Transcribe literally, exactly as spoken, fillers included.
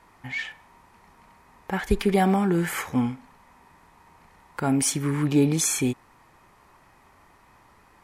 particulièrement le front, comme si vous vouliez lisser